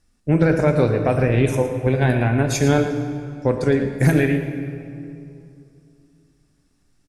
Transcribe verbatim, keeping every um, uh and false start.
Un retrato de padre e hijo cuelga en la National Portrait Gallery.